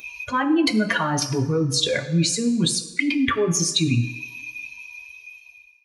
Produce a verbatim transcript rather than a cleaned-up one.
Climbing into Mackay's roadster, we soon were speeding towards the studio.